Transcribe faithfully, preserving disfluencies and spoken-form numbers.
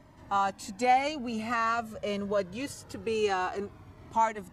Uh, today we have in what used to be uh, in part of